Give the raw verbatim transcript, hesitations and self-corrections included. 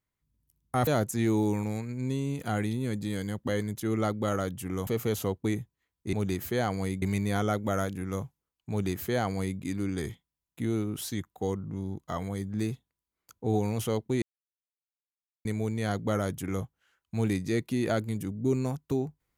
Afẹ́fẹ́ àti oòrùn ní àríyànjiyàn nípa ẹni tí ó lágbára jùlọ. Afẹ́fẹ́ sọ pé, mo lè fẹ́ àwọn igi, èmi ni alágbára jùlọ. Mo lè fẹ́ àwọn igi lulẹ̀ kí ó sì kọlu àwọn ilé. Oòrùn sọ pé, èmi ni mo ní agbára jùlọ. Mo lè jẹ́ kí aginjù gbóná tó